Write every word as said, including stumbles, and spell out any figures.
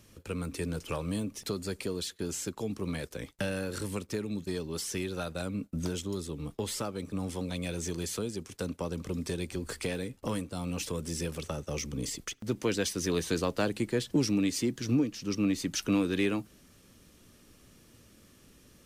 para manter naturalmente. Todos aqueles que se comprometem a reverter o modelo, a sair da ADAM, das duas uma. Ou sabem que não vão ganhar as eleições e, portanto, podem prometer aquilo que querem, ou então não estão a dizer a verdade aos municípios. Depois destas eleições autárquicas, os municípios, muitos dos municípios que não aderiram,